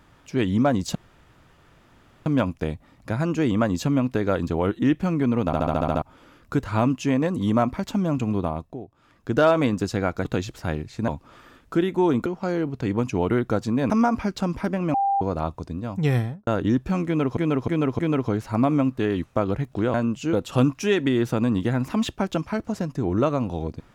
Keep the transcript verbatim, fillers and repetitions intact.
주에 이만 이천 명대, 그러니까 한 주에 이만 이천 명대가 이제 월 일평균으로 나왔다. 그 다음 주에는 이만 팔천 명 정도 나왔고, 그 다음에 이제 제가 아까부터 이십사 일 신화, 그리고 화요일부터 이번 주 월요일까지는 삼만 팔천팔백 명가 나왔거든요. 예. 그러니까 일평균으로 평균으로 평균으로 평균으로 거의 사만 명대에 육박을 했고요. 한 주 전주에 비해서는 이게 한 삼십팔 점 팔 퍼센트 올라간 거거든요.